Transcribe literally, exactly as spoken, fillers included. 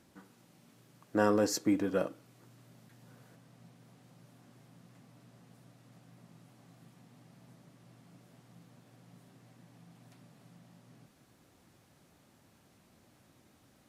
Now let's speed it up.